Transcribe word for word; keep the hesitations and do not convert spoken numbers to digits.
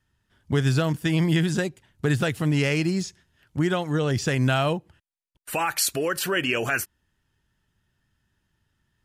with his own theme music, but it's like from the eighties. We don't really say no. Fox Sports Radio has